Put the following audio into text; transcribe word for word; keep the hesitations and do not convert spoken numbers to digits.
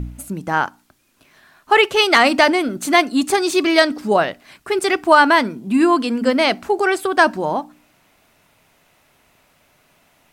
했습니다. 허리케인 아이다는 지난 이천이십일 년 구월 퀸즈를 포함한 뉴욕 인근에 폭우를 쏟아부어